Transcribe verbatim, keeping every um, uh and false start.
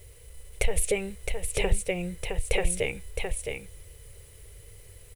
Testing, test, testing, test, testing, testing.